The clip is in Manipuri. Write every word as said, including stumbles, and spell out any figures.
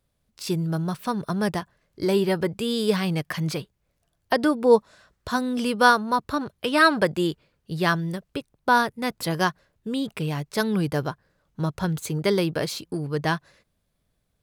ꯆꯤꯟꯕ ꯃꯐꯝ ꯑꯃꯗ ꯂꯩꯔꯕꯗꯤ ꯍꯥꯏꯅ ꯈꯟꯖꯩ, ꯑꯗꯨꯕꯨ ꯐꯪꯂꯤꯕ ꯃꯐꯝ ꯑꯌꯥꯝꯕꯗꯤ ꯌꯥꯝꯅ ꯄꯤꯛꯄ ꯅꯠꯇ꯭ꯔꯒ ꯃꯤ ꯀꯌꯥ ꯆꯪꯂꯣꯏꯗꯕ ꯃꯐꯝꯁꯤꯡꯗ ꯂꯩꯕ ꯑꯁꯤ ꯎꯕꯗ